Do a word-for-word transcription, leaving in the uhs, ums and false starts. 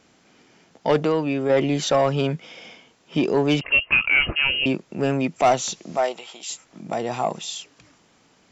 Although we rarely saw him, he always when we passed by the his by the house.